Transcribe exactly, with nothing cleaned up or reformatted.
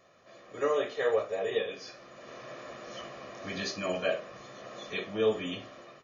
We don't really care what that is. We just know that it will be